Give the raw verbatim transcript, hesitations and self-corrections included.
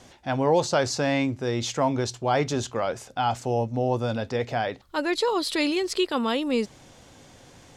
And we're also seeing the strongest wages growth uh, for more than a decade. अगरचे Australians की कमाई में